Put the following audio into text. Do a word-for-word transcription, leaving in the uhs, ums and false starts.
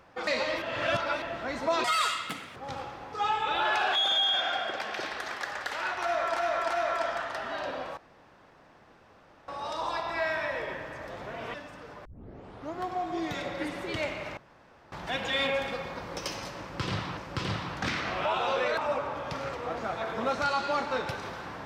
Nu lăsa la poartă!